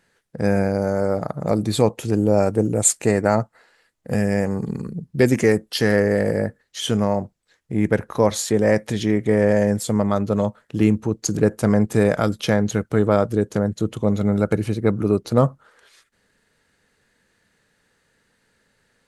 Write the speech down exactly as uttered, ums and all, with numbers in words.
eh, al di sotto della, della scheda, ehm, vedi che c'è, ci sono i percorsi elettrici che insomma mandano l'input direttamente al centro e poi va direttamente tutto quanto nella periferica Bluetooth, no?